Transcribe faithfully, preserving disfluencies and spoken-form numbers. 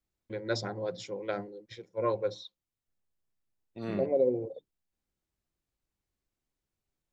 للناس عن وقت شغلها، مش الفراغ بس. امم. انما لو